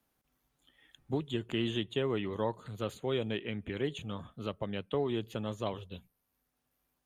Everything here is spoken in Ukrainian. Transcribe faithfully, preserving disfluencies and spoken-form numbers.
Будь-який життєвий урок, засвоєний емпірично, запам'ятовується назавжди.